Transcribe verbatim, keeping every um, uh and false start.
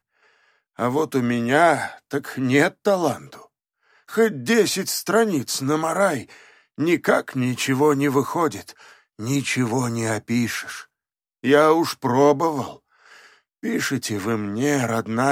А вот у меня так нет таланту. Хоть десять страниц намарай, никак ничего не выходит, ничего не опишешь. Я уж пробовал. Пишите вы мне, родная,